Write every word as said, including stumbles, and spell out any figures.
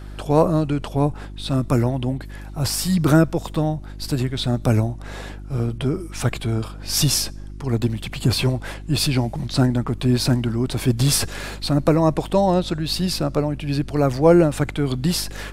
trois, un, deux, trois, c'est un palan donc à six brins portants, c'est-à-dire que c'est un palan euh, de facteur six pour la démultiplication. Ici j'en compte cinq d'un côté, cinq de l'autre, ça fait dix. C'est un palan important, hein, celui-ci, c'est un palan utilisé pour la voile, un facteur dix.